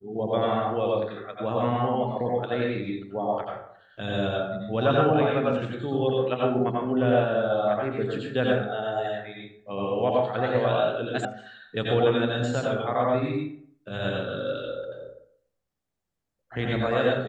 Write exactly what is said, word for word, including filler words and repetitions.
وما هو وما هو مطروح عليه في الواقع. آه وله ايضا الدكتور له مقوله رهيبه جدا آه يعني وافق عليها الاسف، يقول ان الانسان العربي آه حينما